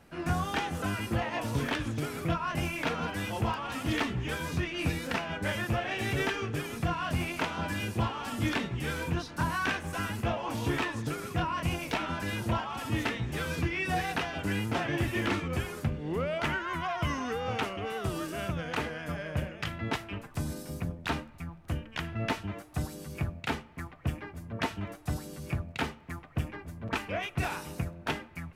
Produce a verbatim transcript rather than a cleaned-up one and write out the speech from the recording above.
Thank God.